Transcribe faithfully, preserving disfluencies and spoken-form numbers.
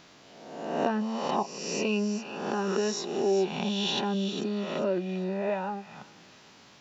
Tan Tock Seng Douglas Foo and Shanti Pereira